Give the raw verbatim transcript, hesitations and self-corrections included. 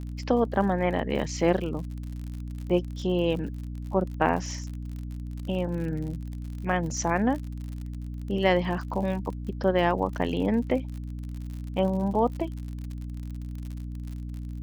visto otra manera de hacerlo, de que cortas em, manzana y la dejas con un poquito de agua caliente en un bote